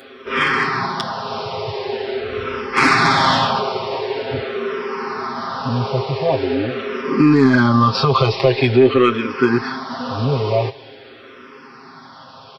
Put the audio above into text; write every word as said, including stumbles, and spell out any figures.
Nie taki słaby, nie? Nie, no słuchaj, z takich dwóch rodzin tych. No,